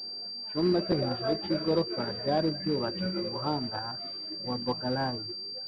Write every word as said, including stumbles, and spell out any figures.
cyumba cyo hejuru cy'igorofa ryari ryubatse ku muhanda wa Bogalay